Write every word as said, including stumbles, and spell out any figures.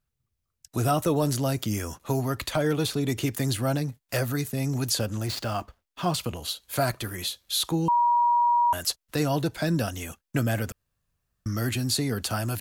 Without the ones like you, who work tirelessly to keep things running, everything would suddenly stop. Hospitals, factories, schools, they all depend on you, no matter the emergency or time of